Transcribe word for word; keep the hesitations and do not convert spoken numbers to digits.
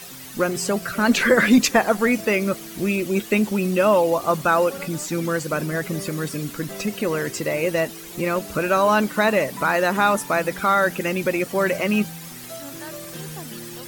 runs so contrary to everything we, we think we know about consumers, about American consumers in particular today, that, you know, put it all on credit, buy the house, buy the car, can anybody afford anything?